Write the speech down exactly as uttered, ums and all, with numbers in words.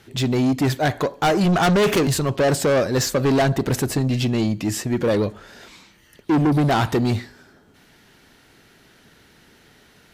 Gineitis, ecco, a, a me che mi sono perso le sfavillanti prestazioni di Gineitis, vi prego, illuminatemi.